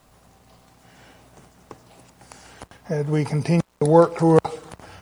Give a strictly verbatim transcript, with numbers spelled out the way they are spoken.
as we continue to work toward